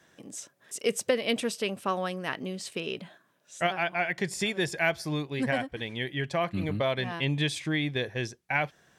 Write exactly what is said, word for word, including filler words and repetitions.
It's been interesting following that news feed. So. I, I could see this absolutely happening. You're, you're talking mm-hmm. about an yeah. industry that has absolutely